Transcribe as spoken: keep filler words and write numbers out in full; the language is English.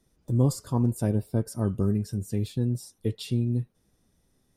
The most common side effects are burning sensations, itching,